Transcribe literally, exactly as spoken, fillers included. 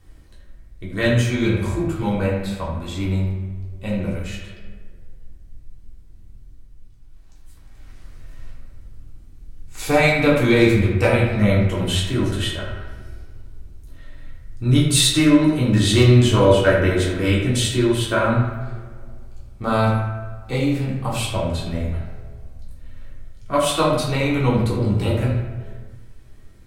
Ik wens u een goed moment van bezinning en rust. Fijn dat u even de tijd neemt om stil te staan. Niet stil in de zin zoals wij deze weken stilstaan, maar even afstand nemen. Afstand nemen om te ontdekken